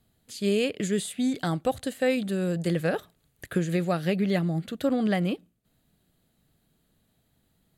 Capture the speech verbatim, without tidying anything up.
qui est je suis un portefeuille de, d'éleveurs que je vais voir régulièrement tout au long de l'année.